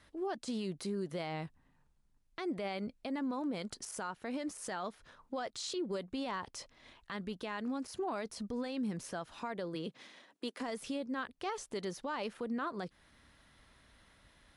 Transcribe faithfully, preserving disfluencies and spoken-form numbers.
What do you do there?" And then in a moment saw for himself what she would be at, and began once more to blame himself heartily, because he had not guessed that his wife would not like